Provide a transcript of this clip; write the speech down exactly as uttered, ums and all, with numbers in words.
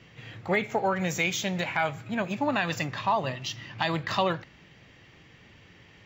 Great for organization to have, you know, even when I was in college, I would color